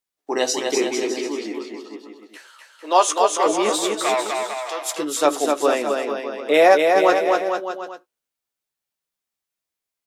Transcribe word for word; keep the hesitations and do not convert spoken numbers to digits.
por essa entrevista exclusiva. O nosso compromisso, todos que nos acompanham, é com a